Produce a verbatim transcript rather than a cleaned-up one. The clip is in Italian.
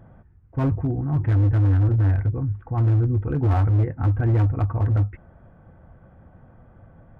Qualcuno che abitava nell'albergo, quando ha veduto le guardie, ha tagliato la corda a piedi.